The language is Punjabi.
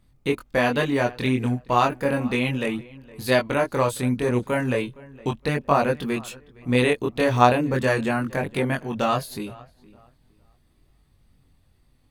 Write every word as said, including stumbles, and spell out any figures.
ਇੱਕ ਪੈਦਲ ਯਾਤਰੀ ਨੂੰ ਪਾਰ ਕਰਨ ਦੇਣ ਲਈ ਜ਼ੈਬਰਾ ਕ੍ਰਾਸਿੰਗ 'ਤੇ ਰੁਕਣ ਲਈ ਉੱਤੇ ਭਾਰਤ ਵਿੱਚ ਮੇਰੇ ਉੱਤੇ ਹਾਰਨ ਵਜਾਏ ਜਾਣ ਕਰਕੇ ਮੈਂ ਉਦਾਸ ਸੀ।